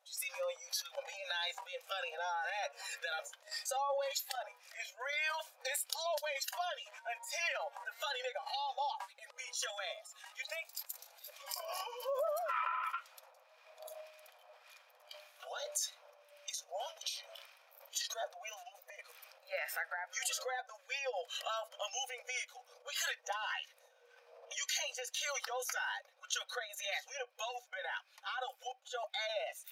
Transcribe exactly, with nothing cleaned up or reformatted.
You see me on YouTube, I'm being nice, being funny and all that. That I'm, it's always funny. It's real, it's always funny until the funny nigga haul off and beat your ass. You think? What is wrong with you? You just grabbed the wheel of a moving vehicle. Yes, I grabbed You just grabbed the wheel of a moving vehicle. We could have died. You can't just kill your side with your crazy ass. We'd have both been out. I'd have whooped your ass.